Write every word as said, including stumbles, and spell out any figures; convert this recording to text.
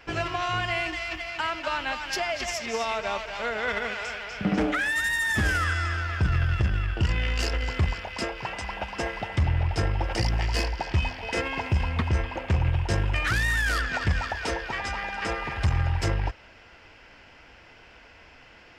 In the morning, I'm gonna chase you out of earth.